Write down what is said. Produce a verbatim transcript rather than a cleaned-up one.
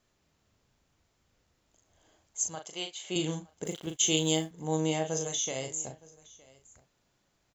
смотреть фильм приключения мумия возвращается